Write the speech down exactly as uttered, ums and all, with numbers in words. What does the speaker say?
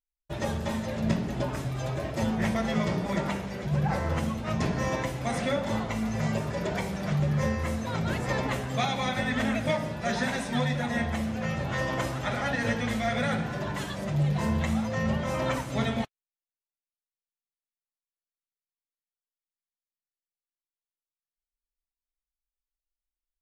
Parce que Baba a éliminer la jeunesse mauritanienne. Alors, les radios qui vont venir.